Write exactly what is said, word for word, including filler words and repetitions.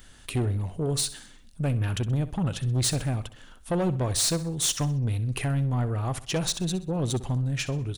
Curing a horse, they mounted me upon it, and we set out, followed by several strong men carrying my raft just as it was upon their shoulders.